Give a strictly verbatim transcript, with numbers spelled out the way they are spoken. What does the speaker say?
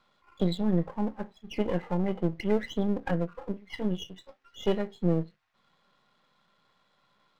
Ils ont une grande aptitude à former des biofilms avec production de substances gélatineuses.